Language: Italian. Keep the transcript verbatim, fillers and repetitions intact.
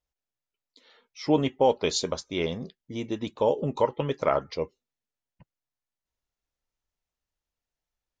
Suo nipote Sébastien gli dedicò un cortometraggio.